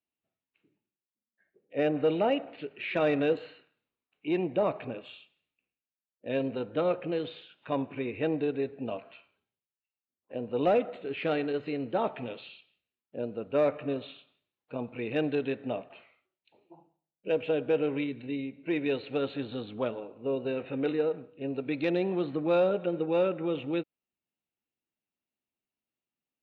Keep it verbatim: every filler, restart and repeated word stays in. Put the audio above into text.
And the light shineth in darkness, and the darkness comprehended it not. And the light shineth in darkness, and the darkness comprehended it not. Perhaps I'd better read the previous verses as well, though they're familiar. In the beginning was the Word, and the Word was with